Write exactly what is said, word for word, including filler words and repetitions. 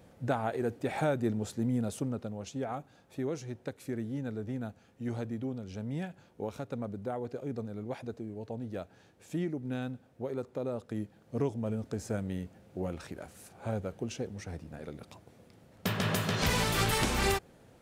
دعا إلى اتحاد المسلمين سنة وشيعة في وجه التكفيريين الذين يهددون الجميع، وختم بالدعوة أيضا إلى الوحدة الوطنية في لبنان وإلى التلاقي رغم الانقسام والخلاف. هذا كل شيء مشاهدينا، إلى اللقاء.